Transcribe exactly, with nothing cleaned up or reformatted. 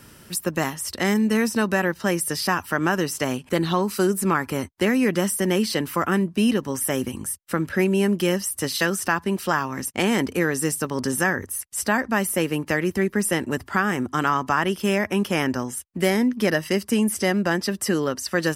the best, and there's no better place to shop for Mother's Day than Whole Foods Market. They're your destination for unbeatable savings, from premium gifts to show-stopping flowers and irresistible desserts. Start by saving thirty-three percent with Prime on all body care and candles. Then get a fifteen-stem bunch of tulips for just